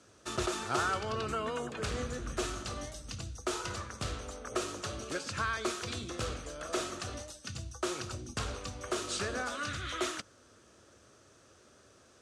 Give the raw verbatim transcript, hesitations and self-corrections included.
I wanna know, baby, just how you feel, girl. Mm. Said I